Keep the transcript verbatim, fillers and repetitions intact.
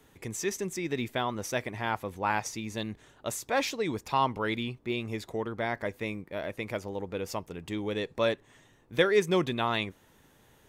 consistency that he found the second half of last season, especially with Tom Brady being his quarterback, I think, uh, I think has a little bit of something to do with it. But there is no denying